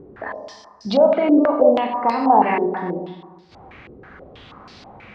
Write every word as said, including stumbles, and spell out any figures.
Yo tengo una cámara aquí.